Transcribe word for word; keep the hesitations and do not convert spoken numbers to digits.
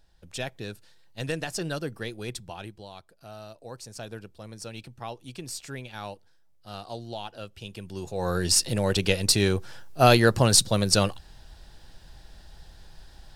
objective. And then that's another great way to body block uh, orcs inside their deployment zone. You can probably you can string out uh, a lot of pink and blue horrors in order to get into uh, your opponent's deployment zone.